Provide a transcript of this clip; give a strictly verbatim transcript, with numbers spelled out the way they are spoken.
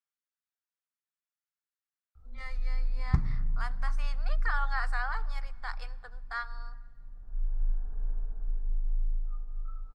Iya, iya, iya. Lantas ini kalau nggak salah nyeritain tentang